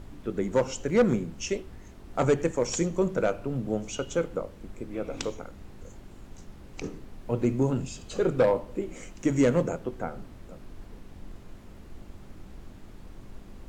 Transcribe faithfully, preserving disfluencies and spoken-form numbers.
dei vostri amici, avete forse incontrato un buon sacerdote che vi ha dato tanto, o dei buoni sacerdoti che vi hanno dato tanto.